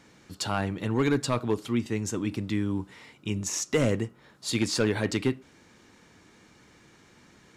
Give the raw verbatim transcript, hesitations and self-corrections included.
of time, and we're going to talk about three things that we can do instead so you can sell your high ticket.